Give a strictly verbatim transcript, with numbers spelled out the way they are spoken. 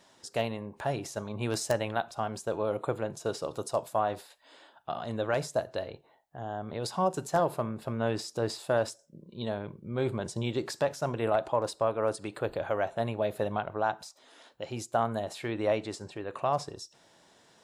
gaining pace. I mean, he was setting lap times that were equivalent to sort of the top five uh, in the race that day. Um, it was hard to tell from, from those those first, you know, movements, and you'd expect somebody like Pol Espargaro to be quick at Jerez anyway for the amount of laps that he's done there through the ages and through the classes.